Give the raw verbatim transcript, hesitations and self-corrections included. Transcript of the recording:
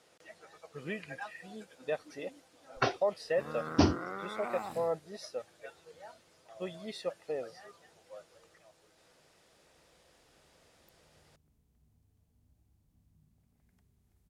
Rue du Puy Berthet, trente-sept, deux cent quatre-vingt-dix Treuilly-sur-Claise.